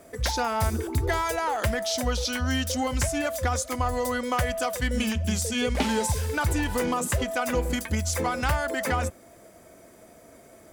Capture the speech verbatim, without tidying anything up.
Call her, make sure she reach home safe, cause tomorrow we might have to meet the same place. Not even mosquito no fi pitch pan her because